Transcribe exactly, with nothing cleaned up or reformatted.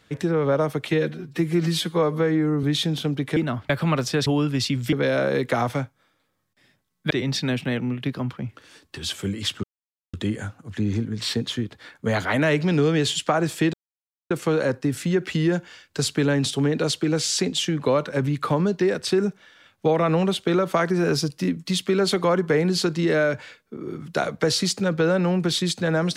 Ikke det, der hvad der er forkert. Det kan lige så godt være Eurovision, som det kan. Hvad kommer der til at hoved, hvis I vil være uh, GAFA? Det internationale Melodi Grand Prix? Det er selvfølgelig eksplodere og blive helt vildt sindssygt. Men jeg regner ikke med noget, men jeg synes bare, det er fedt, at det er fire piger, der spiller instrumenter og spiller sindssygt godt, at vi er kommet dertil, hvor der er nogen, der spiller faktisk, altså de, de spiller så godt i banen, så de er, der, bassisten er bedre end nogen, bassisten er nærmest